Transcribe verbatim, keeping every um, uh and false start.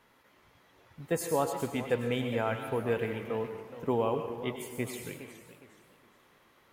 This was to be the main yard for the railroad throughout its history.